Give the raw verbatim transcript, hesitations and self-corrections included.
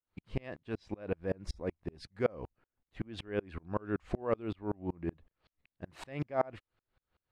You can't just let events like this go. Two Israelis were murdered, four others were wounded, and thank God